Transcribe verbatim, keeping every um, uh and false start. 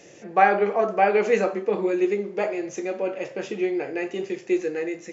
biography autobiographies of people who were living back in Singapore especially during like nineteen fifties and nineteen sixties